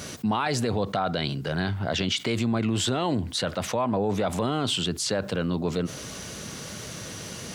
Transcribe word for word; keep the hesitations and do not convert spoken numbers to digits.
mais derrotada ainda, né? A gente teve uma ilusão, de certa forma, houve avanços, etcétera, no governo